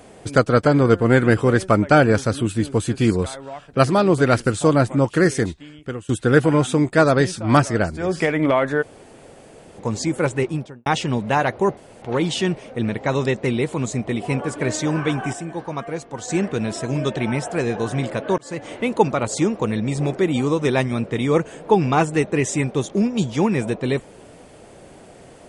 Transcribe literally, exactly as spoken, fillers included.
Está tratando de poner mejores pantallas a sus dispositivos. Las manos de las personas no crecen, pero sus teléfonos son cada vez más grandes. Con cifras de International Data Corporation, el mercado de teléfonos inteligentes creció un veinticinco coma tres por ciento en el segundo trimestre de dos mil catorce en comparación con el mismo periodo del año anterior, con más de trescientos un millones de teléfonos